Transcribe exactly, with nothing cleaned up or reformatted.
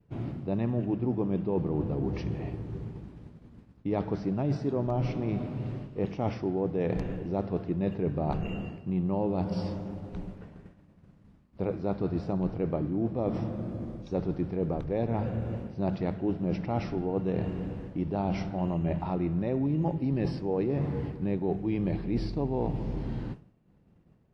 da ne mogu drugome dobro da učine. I ako si najsiromašniji, e čašu vode, zato ti ne treba ni novac, zato ti samo treba ljubav, zato ti treba vera. Znači ako uzmeš čašu vode i daš onome, ali ne u ime svoje, nego u ime Hristovo,